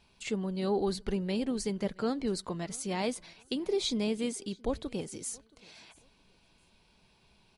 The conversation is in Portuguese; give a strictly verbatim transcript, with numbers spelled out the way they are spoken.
testemunhou os primeiros intercâmbios comerciais entre chineses e portugueses.